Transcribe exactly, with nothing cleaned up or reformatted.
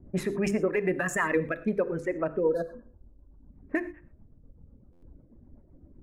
su cui si dovrebbe basare un partito conservatore.